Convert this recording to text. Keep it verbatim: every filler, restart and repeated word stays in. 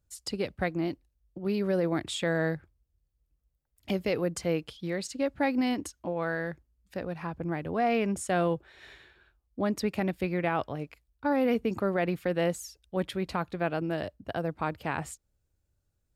to get pregnant. We really weren't sure if it would take years to get pregnant or if it would happen right away. And so once we kind of figured out like, all right, I think we're ready for this, which we talked about on the, the other podcast,